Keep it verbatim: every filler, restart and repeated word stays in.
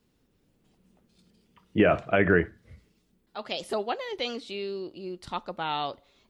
Yeah, I agree. Okay, so one of the things you you talk about